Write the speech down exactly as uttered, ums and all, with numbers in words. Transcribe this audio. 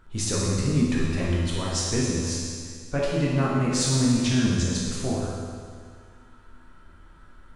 He still continued to attend his wife's business, but he did not make so many journeys as before.